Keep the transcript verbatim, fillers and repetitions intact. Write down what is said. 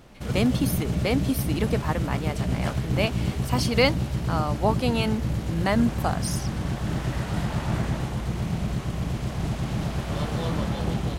멤피스, 멤피스 이렇게 발음 많이 하잖아요. 근데 사실은 uh, walking in Memphis.